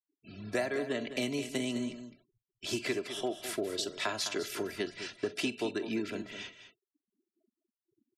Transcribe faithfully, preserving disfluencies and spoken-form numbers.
better than anything he could have hoped for as a pastor for his, the people that you've...